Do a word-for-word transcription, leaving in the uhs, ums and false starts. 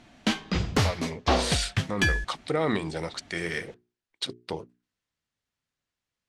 あの、なんだろう、カップラーメンじゃなくて、ちょっと